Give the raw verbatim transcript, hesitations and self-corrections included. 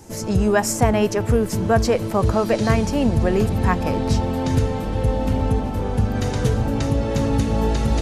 U S Senate approves budget for COVID nineteen relief package.